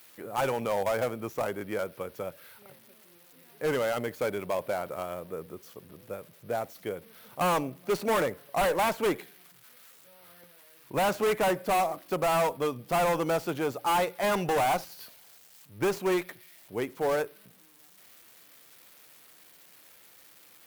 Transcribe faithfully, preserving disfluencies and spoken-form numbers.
I don't know. I haven't decided yet, but uh, anyway, I'm excited about that. Uh, that's, that, that's good. Um, this morning, all right, last week. Last week I talked about, the title of the message is, I am blessed. This week, wait for it,